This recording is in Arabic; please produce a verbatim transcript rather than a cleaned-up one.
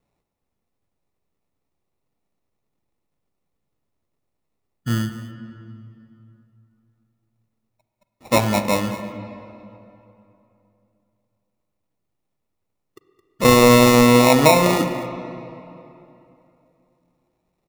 إمم. فاهمك أيوه. آآ والله